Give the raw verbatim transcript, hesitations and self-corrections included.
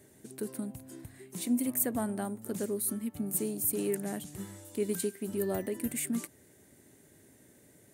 tutun. Şimdilikse benden bu kadar olsun. Hepinize iyi seyirler. Gelecek videolarda görüşmek üzere.